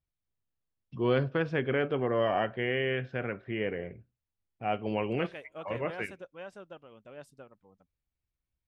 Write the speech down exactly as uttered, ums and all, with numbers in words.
Huésped secreto, pero ¿a qué se refiere? ¿A como algún Ok, espía ok, o algo voy a así? hacer, voy a hacer otra pregunta, voy a hacer otra pregunta.